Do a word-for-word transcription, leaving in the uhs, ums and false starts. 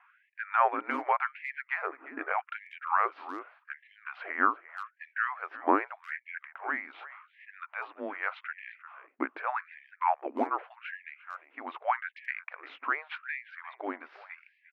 And now the new mother came again and helped him to dress, and comb his hair, and drew his mind away by degrees from the dismal yesterday by telling him about the wonderful journey he was going to take and the strange things he was going to see.